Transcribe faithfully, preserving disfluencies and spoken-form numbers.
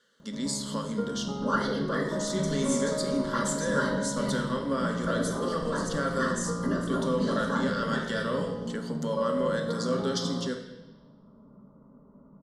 انگلیس خواهیم داشت. استیو مینیوت این هفته تاتنهام و یونایتد با هم بازی کردن، دو تا مربی عملگرا که خب واقعا ما انتظار داشتیم که